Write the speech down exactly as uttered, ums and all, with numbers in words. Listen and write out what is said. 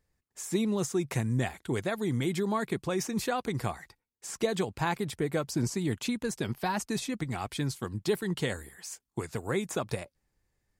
Seamlessly connect with every major marketplace and shopping cart. Schedule package pickups and see your cheapest and fastest shipping options from different carriers with the rates up to